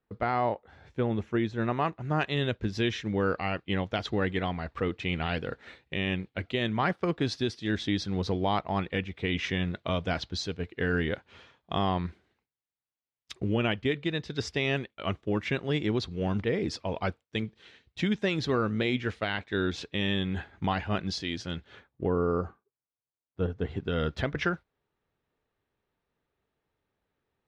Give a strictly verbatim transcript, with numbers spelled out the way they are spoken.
about filling the freezer, and I'm not, I'm not in a position where I, you know, that's where I get all my protein either. And again, my focus this deer season was a lot on education of that specific area. Um, when I did get into the stand, unfortunately, it was warm days. I think two things were major factors in my hunting season were the, the, the temperature